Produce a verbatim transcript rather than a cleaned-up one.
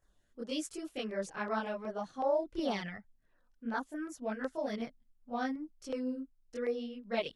With these two fingers, I run over the whole piano. Nothing's wonderful in it. One, two, three, ready.